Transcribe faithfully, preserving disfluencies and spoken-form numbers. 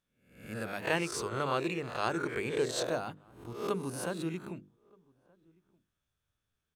இந்த மெக்கானிக் சொன்ன மாதிரி என் காருக்கு பெயிண்ட் அடிச்சுட்டா புத்தம் புதுசா ஜொலிக்கும்.